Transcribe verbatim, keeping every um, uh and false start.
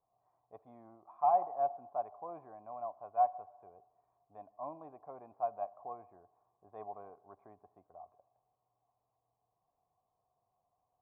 If you hide S inside a closure and no one else has access to it, then only the code inside that closure is able to retrieve the secret object.